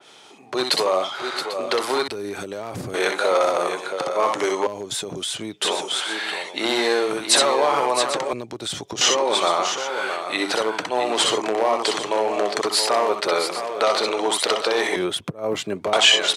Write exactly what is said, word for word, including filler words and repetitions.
Битва Давида і Голіафа, яка приваблює увагу всього світу. І ця увага, вона повинна бути сфокусована. І треба по-новому сформувати, по-новому представити, дати нову стратегію, справжнє бачення,